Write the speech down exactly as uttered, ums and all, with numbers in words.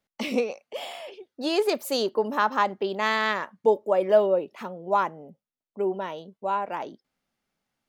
ยี่สิบสี่กุมภาพันธ์ปีหน้าบุกไว้เลยทั้งวันรู้ไหมว่าอะไร